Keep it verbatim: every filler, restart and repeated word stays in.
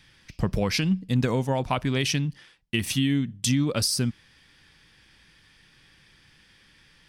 proportion in the overall population. If you do a sim